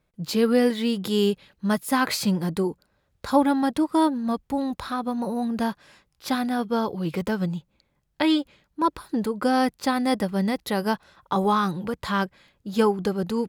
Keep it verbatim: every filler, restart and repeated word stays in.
ꯖꯨꯋꯦꯜꯔꯤꯒꯤ ꯃꯆꯥꯛꯁꯤꯡ ꯑꯗꯨ ꯊꯧꯔꯝ ꯑꯗꯨꯒ ꯃꯄꯨꯡ ꯐꯥꯕ ꯃꯑꯣꯡꯗ ꯆꯥꯟꯅꯕ ꯑꯣꯏꯒꯗꯕꯅꯤ꯫ ꯑꯩ ꯃꯐꯝꯗꯨꯒ ꯆꯥꯟꯅꯗꯕ ꯅꯠꯇ꯭ꯔꯒ ꯑꯋꯥꯡꯕ ꯊꯥꯛ ꯌꯧꯗꯕꯗꯨ